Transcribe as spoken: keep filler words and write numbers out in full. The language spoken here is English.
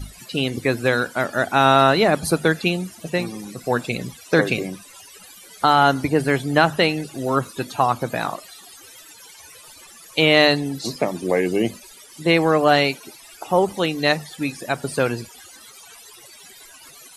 thirteen because they're uh, uh yeah episode thirteen I think mm. or fourteen thirteen. thirteen um because there's nothing worth to talk about, and that sounds lazy. They were like, hopefully next week's episode is